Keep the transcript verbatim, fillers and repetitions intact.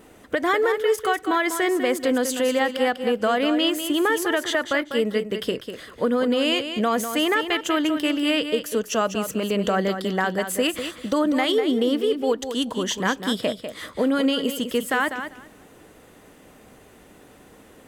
प्रधानमंत्री Scott Morrison western Australia के अपने दौरे में सीमा सुरक्षा पर केंद्रित दिखे। उन्होंने नौसेना पेट्रोलिंग के लिए एक सौ चौबीस मिलियन डॉलर की लागत से दो नई नेवी बोट की घोषणा की है। उन्होंने इसी के साथ